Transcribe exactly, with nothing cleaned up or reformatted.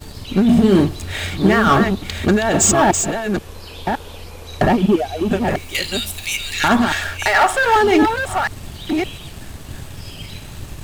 Mm-hmm. Now, that sucks. That idea. Uh-huh. I also want to